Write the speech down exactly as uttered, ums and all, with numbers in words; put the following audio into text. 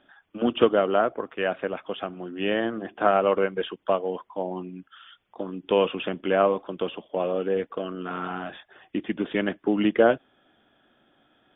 mucho que hablar porque hace las cosas muy bien, está al orden de sus pagos con, con todos sus empleados, con todos sus jugadores, con las instituciones públicas.